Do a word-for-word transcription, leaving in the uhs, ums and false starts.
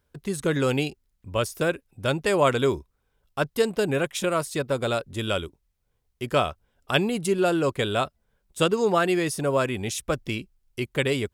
ఛత్తీస్గఢ్లోని బస్తర్, దంతెవాడలు అత్యంత నిరక్షరాస్యత గల జిల్లాలు, ఇక అన్ని జిల్లాల్లోకెల్లా చదువు మానివేసిన వారి నిష్పత్తి ఇక్కడే ఎక్కువ.